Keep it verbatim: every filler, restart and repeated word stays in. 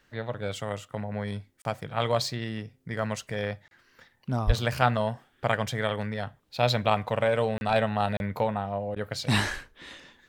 Porque eso es como muy fácil. Algo así, digamos que no. es lejano para conseguir algún día. ¿Sabes? En plan, correr un Ironman en Kona o yo qué sé.